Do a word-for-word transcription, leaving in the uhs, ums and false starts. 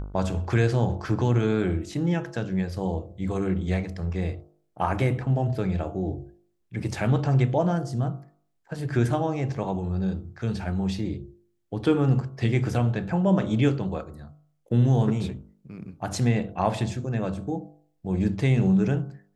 맞아. 그래서 그거를 심리학자 중에서 이거를 이야기했던 게 악의 평범성이라고 이렇게 잘못한 게 뻔하지만 사실 그 상황에 들어가 보면은 그런 잘못이 어쩌면 그- 되게 그 사람한테 평범한 일이었던 거야, 그냥. 그치. 공무원이 음, 음. 아침에 아홉 시에 출근해가지고 뭐 유태인 오늘은